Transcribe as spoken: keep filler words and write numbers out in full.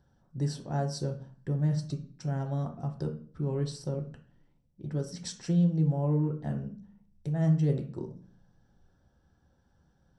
This was a domestic drama of the purest sort. It was extremely moral and evangelical.